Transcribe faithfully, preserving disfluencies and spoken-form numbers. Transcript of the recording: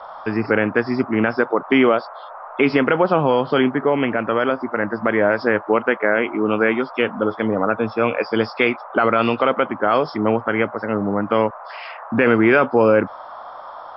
las diferentes disciplinas deportivas. Y siempre pues en los Juegos Olímpicos me encanta ver las diferentes variedades de deporte que hay, y uno de ellos que, de los que me llama la atención es el skate. La verdad nunca lo he practicado, sí me gustaría pues en algún momento de mi vida poder